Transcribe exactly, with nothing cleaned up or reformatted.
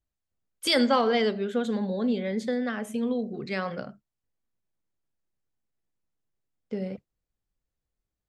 建造类的，比如说什么模拟人生啊、星露谷这样的。对，